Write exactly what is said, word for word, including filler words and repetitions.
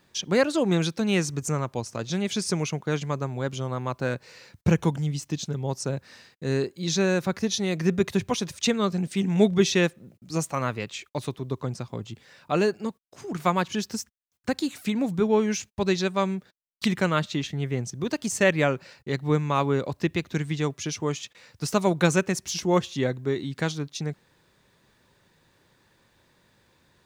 Bo ja rozumiem, że to nie jest zbyt znana postać, że nie wszyscy muszą kojarzyć Madame Web, że ona ma te prekognitywistyczne moce yy, i że faktycznie, gdyby ktoś poszedł w ciemno na ten film, mógłby się zastanawiać, o co tu do końca chodzi. Ale no kurwa mać, przecież to jest, takich filmów było już, podejrzewam, kilkanaście, jeśli nie więcej. Był taki serial, jak byłem mały, o typie, który widział przyszłość, dostawał gazetę z przyszłości jakby i każdy odcinek